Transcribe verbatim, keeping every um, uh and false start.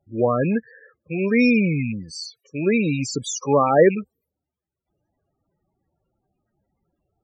One, please, please subscribe